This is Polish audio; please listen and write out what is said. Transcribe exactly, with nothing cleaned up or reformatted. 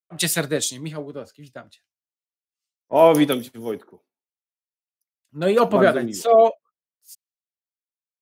Witam cię serdecznie, Michał Łudowski, witam cię. O, witam cię, Wojtku. No i opowiadaj, co,